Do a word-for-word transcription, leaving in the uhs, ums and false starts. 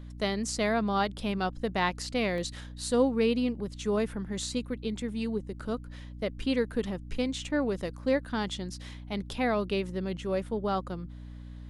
Then Sarah Maud came up the back stairs, so radiant with joy from her secret interview with the cook that Peter could have pinched her with a clear conscience, and Carol gave them a joyful welcome.